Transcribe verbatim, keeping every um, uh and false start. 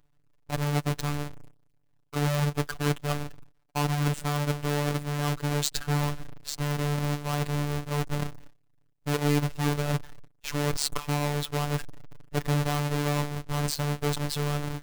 Time. Around the courtyard, Oliver found the door of the alchemist's tower, standing light and open. Lily Huber, Schwartz Karl's wife, looking down below on some business run.